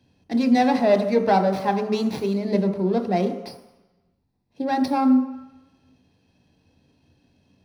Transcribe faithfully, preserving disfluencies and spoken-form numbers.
And you've never heard of your brothers having been seen in Liverpool of late?" he went on.